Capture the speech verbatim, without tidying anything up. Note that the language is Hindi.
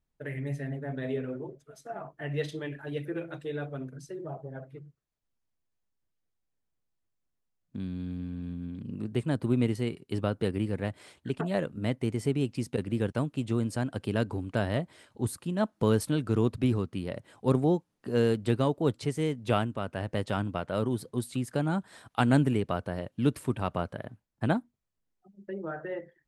रहने सहने का बैरियर हो, वो थोड़ा सा एडजस्टमेंट या फिर अकेलापन का, सही बात है आपकी। हम्म, देखना तू भी मेरे से इस बात पे एग्री कर रहा है, लेकिन यार मैं तेरे से भी एक चीज़ पे एग्री करता हूँ कि जो इंसान अकेला घूमता है उसकी ना पर्सनल ग्रोथ भी होती है, और वो अ, जगहों को अच्छे से जान पाता है, पहचान पाता है, और उस उस चीज़ का ना आनंद ले पाता है, लुत्फ उठा पाता है है ना। हाँ, सही बात है।